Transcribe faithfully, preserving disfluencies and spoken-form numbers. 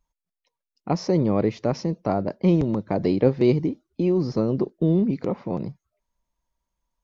A senhora está sentada em uma cadeira verde e usando um microfone.